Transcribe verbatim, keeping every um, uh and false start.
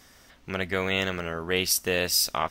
I'm going to go in, I'm going to erase this off